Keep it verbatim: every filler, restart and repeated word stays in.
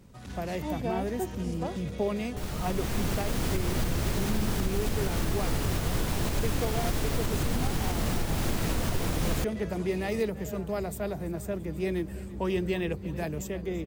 para estas okay. madres y, y pone al hospital de un nivel de vanguardia. Esto, va, esto se suma a la situación que también hay de los que son todas las salas de nacer que tienen hoy en día en el hospital. O sea que